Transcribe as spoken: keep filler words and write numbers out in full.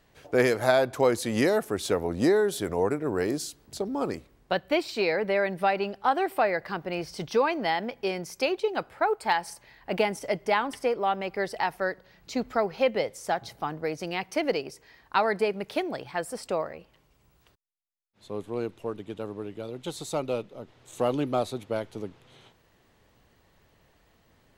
They have had twice a year for several years in order to raise some money. But this year, they're inviting other fire companies to join them in staging a protest against a downstate lawmaker's effort to prohibit such fundraising activities. Our Dave McKinley has the story. So it's really important to get everybody together, just to send a, a friendly message back to the